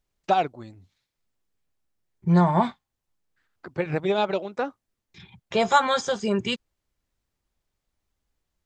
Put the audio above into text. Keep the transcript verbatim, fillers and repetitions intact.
Darwin. No. Repíteme la pregunta. ¿Qué famoso científico